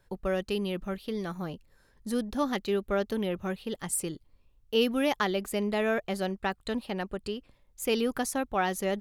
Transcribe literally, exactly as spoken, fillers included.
ওপৰতেই নিৰ্ভৰশীল নহয়, যুদ্ধ হাতীৰ ওপৰতো নিৰ্ভৰশীল আছিল, এইবোৰে আলেকজেণ্ডাৰৰ এজন প্ৰাক্তন সেনাপতি চেলিউকাছৰ পৰাজয়ত